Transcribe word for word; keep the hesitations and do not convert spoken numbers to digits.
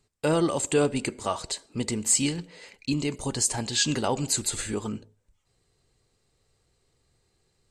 Earl of Derby gebracht, mit dem Ziel, ihn dem protestantischen Glauben zuzuführen.